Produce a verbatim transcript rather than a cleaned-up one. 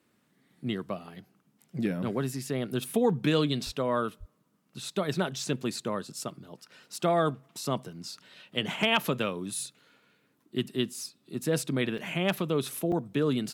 nearby. Yeah. No, what is he saying? There's four billion stars. Star, it's not simply stars, it's something else. Star somethings. And half of those, it, it's it's estimated that half of those four billion